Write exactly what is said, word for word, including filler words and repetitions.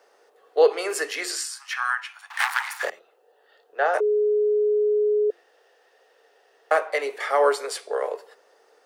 Well, it means that Jesus is in charge of everything. Not, not any powers in this world.